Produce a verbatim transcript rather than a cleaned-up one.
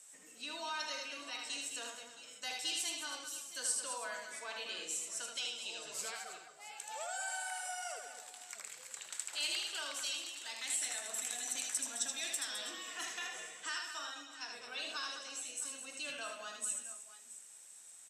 You are the glue that keeps the that keeps and helps the store what it is. So thank you. Exactly. Any closing? Like I said, I wasn't going to take too much of your time. Have fun. Have a great holiday season with your loved ones.